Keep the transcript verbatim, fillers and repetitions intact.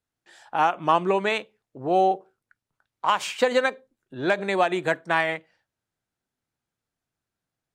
आ, मामलों में वो आश्चर्यजनक लगने वाली घटनाएं